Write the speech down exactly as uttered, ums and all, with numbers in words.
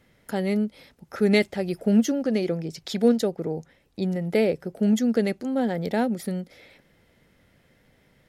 가는 그네 타기, 공중그네 이런 게 이제 기본적으로 있는데 그 공중그네뿐만 아니라 무슨